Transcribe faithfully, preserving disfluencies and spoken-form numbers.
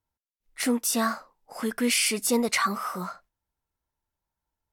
终将回归时间的长河。